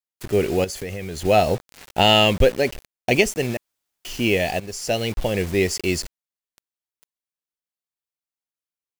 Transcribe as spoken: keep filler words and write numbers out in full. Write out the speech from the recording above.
difficult it was for him as well. Um, but like, I guess the here and the selling point of this is